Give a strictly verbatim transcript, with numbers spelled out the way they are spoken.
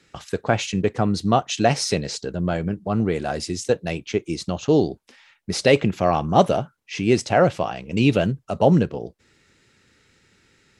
the question becomes much less sinister the moment one realizes that nature is not all. Mistaken for our mother, she is terrifying and even abominable.